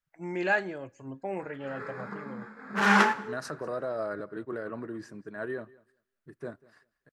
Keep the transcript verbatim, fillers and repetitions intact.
Mil años, pues me pongo un riñón alternativo. Me hace acordar a la película del Hombre Bicentenario, ¿viste?